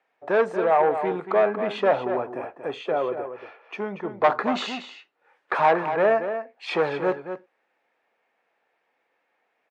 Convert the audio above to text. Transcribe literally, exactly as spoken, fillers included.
tezra'u fil kalbi şehvete. Eşşehvete. Çünkü bakış kalbe şehvet